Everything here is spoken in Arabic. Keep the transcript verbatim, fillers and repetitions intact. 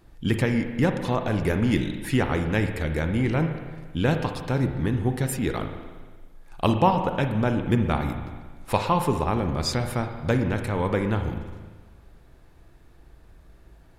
لكي يبقى الجميل في عينيك جميلا لا تقترب منه كثيرا. البعض أجمل من بعيد، فحافظ على المسافة بينك وبينهم.